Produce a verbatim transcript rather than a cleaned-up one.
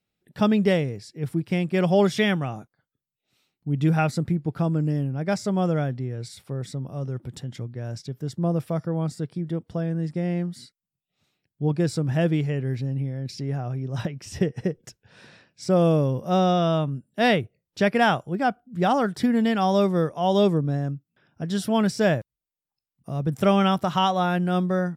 coming days, if we can't get a hold of Shamrock, we do have some people coming in, and I got some other ideas for some other potential guests. If this motherfucker wants to keep do- playing these games, we'll get some heavy hitters in here and see how he likes it. So, um, hey, check it out. We got, y'all are tuning in all over, all over, man. I just want to say, I've uh, been throwing out the hotline number.